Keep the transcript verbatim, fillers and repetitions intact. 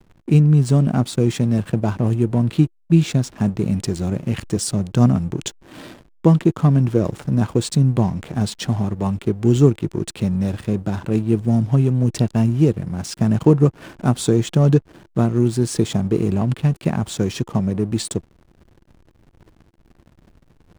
این میزان افزایش نرخ بهره‌های بانکی بیش از حد انتظار اقتصاددانان بود. بانک کامنولث نخستین بانک از چهار بانک بزرگی بود که نرخ بهره وام‌های متغیر مسکن خود را افزایش داد و روز سه‌شنبه اعلام کرد که افزایش کامل بیست